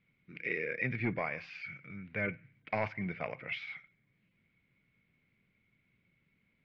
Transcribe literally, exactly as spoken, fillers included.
uh, interview bias. They're asking developers.